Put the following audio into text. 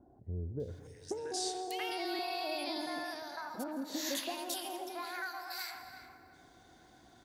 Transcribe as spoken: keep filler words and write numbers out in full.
is this. Is this.